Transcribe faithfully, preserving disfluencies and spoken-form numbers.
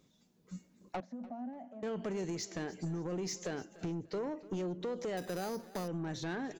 El seu pare era el periodista, novel·lista, pintor i autor teatral palmesà